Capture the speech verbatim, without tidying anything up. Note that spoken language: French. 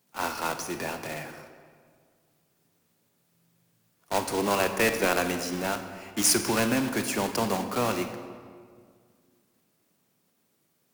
arabes et berbères. En tournant la tête vers la Médina, il se pourrait même que tu entendes encore les